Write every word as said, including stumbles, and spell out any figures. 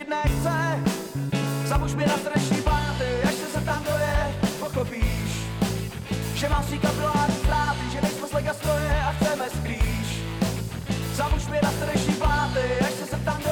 nechce, zabuď mi na srdeční pláty, ještě se tam doje, pochopíš, že mám svý kapilární ztráty, že nejsme z lega stroje a chceme skrýš. Zabuď mi na srdeční pláty, ještě se tam doje.